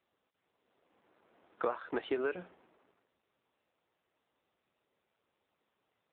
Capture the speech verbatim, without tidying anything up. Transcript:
Glach na Hiilire?